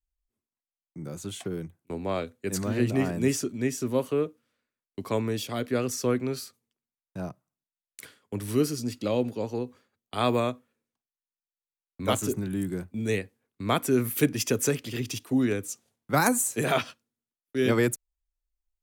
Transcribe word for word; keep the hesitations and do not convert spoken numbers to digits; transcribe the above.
Das ist schön. Normal. Jetzt kriege ich nicht, nächste, nächste Woche bekomme ich Halbjahreszeugnis. Ja. Und du wirst es nicht glauben, Rocho, aber Mathe, das ist eine Lüge. Nee, Mathe finde ich tatsächlich richtig cool jetzt. Was? Ja. Ja, aber jetzt